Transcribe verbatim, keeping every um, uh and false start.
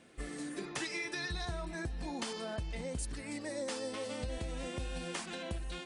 Un cri de larmes ne pourra exprimer